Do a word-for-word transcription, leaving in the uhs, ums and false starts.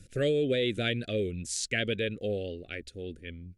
Throw away thine own, scabbard and all, I told him.